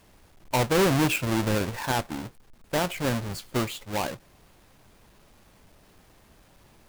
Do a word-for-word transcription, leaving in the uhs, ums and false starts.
Although initially very happy, Thatcher and his first wife